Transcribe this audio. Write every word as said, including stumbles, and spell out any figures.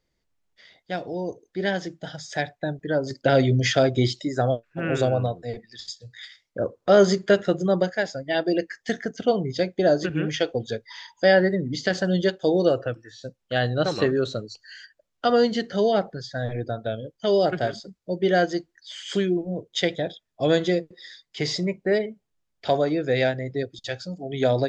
Ya o birazcık daha sertten birazcık daha yumuşağa geçtiği zaman o zaman Hmm. anlayabilirsin. Ya azıcık da tadına bakarsan yani böyle kıtır kıtır olmayacak, Hı birazcık hı. yumuşak olacak. Veya dediğim gibi istersen önce tavuğu da atabilirsin. Yani nasıl Tamam. seviyorsanız. Ama önce tavuğu attın senaryodan devam et. Tavuğu Hı hı. atarsın. O birazcık suyunu çeker. Ama önce kesinlikle tavayı veya neyde yapacaksınız onu yağla